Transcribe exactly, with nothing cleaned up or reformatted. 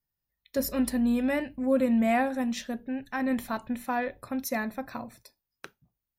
Das Unternehmen wurde in mehreren Schritten an den Vattenfall-Konzern verkauft.